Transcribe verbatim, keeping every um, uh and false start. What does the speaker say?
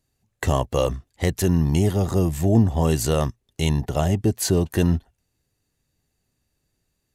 Körper hätten mehrere Wohnhäuser in drei Bezirken